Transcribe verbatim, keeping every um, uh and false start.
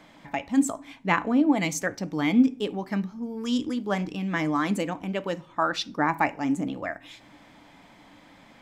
graphite pencil. That way, when I start to blend, it will completely blend in my lines. I don't end up with harsh graphite lines anywhere.